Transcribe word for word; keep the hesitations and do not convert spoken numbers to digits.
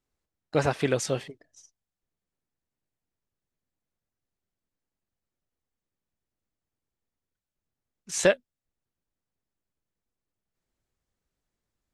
Cosas filosóficas. Se-